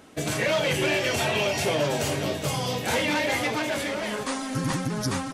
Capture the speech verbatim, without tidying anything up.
Quiero mi premio, Carloncho. Ay, ay, ay, ¿qué pasa?